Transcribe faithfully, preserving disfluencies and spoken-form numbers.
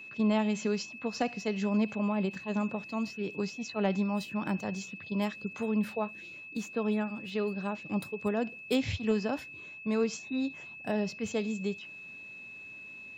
interdisciplinaire et c'est aussi pour ça que cette journée, pour moi, elle est très importante. C'est aussi sur la dimension interdisciplinaire que, pour une fois, historiens, géographes, anthropologues et philosophes, mais aussi euh, spécialistes d'études